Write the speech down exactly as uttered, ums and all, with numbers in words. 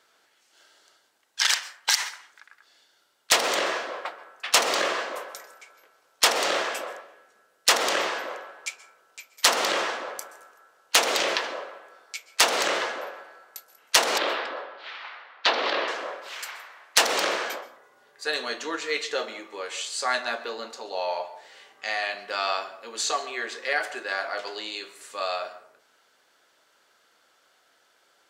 So anyway, George H W Bush signed that bill into law, and uh, it was some years after that, I believe, uh,